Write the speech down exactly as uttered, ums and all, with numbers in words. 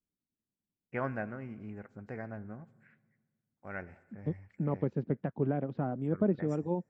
¿Qué onda, no? Y, y de repente ganas, ¿no? Órale, No, eh, no, eh, pues espectacular. O sea, a mí me pareció sorpresa. algo